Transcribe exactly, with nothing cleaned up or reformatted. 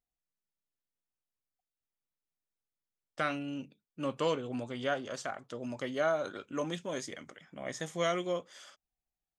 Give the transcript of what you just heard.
tan notorio, como que ya, ya, exacto, como que ya lo mismo de siempre, ¿no? Ese fue algo